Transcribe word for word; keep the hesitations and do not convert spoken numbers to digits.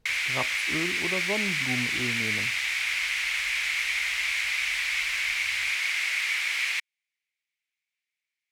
Rapsöl oder Sonnenblumenöl nehmen.